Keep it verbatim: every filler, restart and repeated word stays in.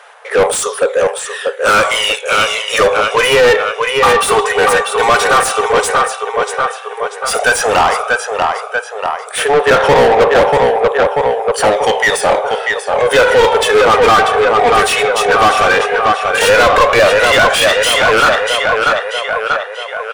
Că e o suflete, o suflete. E o bucurie absolut imensă. Imaginați-vă, imaginați-vă, imaginați-vă. Sunteți în rai, sunteți în rai, sunteți în rai. Și nu vii acolo un copil, sau un copil, sau un copil, sau nu vii acolo pe cineva drag, un vecin, cineva care era apropiat, și